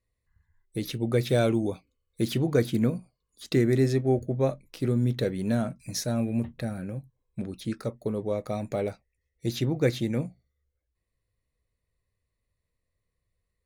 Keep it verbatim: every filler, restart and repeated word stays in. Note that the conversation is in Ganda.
Ekibuga kya Arua. Ekibuga kino kiteeberezebwa okuba kilomita bina nsanvu mu ttaano mu bukiikakkono bwa Kampala. Ekibuga kino